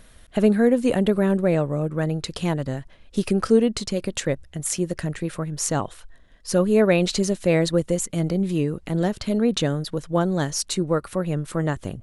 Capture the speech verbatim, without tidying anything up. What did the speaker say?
Having heard of the Underground Railroad running to Canada, he concluded to take a trip and see the country for himself. So he arranged his affairs with this end in view and left Henry Jones with one less to work for him for nothing.